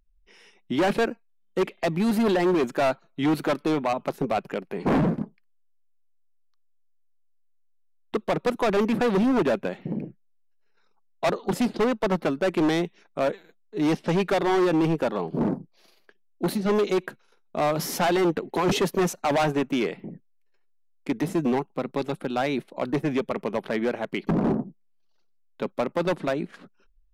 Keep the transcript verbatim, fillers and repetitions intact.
या फिर एक एब्यूजिव लैंग्वेज का यूज करते हुए आपस में बात करते हैं। तो पर्पस को आइडेंटिफाई वही हो जाता है और उसी समय पता चलता है कि मैं ये सही कर रहा हूं या नहीं कर रहा हूं। उसी समय एक साइलेंट कॉन्शियसनेस आवाज देती है कि this is not purpose of A life और this is your purpose of life, you are happy. तो पर्पस ऑफ लाइफ